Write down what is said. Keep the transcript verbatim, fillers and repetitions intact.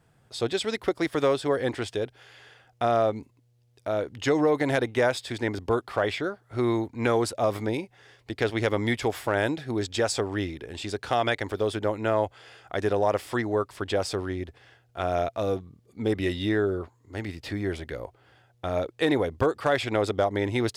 So just really quickly for those who are interested, um, uh, Joe Rogan had a guest whose name is Bert Kreischer, who knows of me because we have a mutual friend who is Jessa Reed, and she's a comic. And for those who don't know, I did a lot of free work for Jessa Reed uh, uh, maybe a year, maybe two years ago. Uh, anyway, Bert Kreischer knows about me, and he was